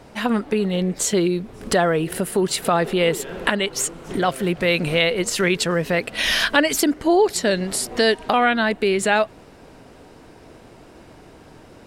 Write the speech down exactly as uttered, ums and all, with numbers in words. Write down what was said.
I haven't been into Derry for forty-five years, and it's lovely being here. It's really terrific. And it's important that R N I B is out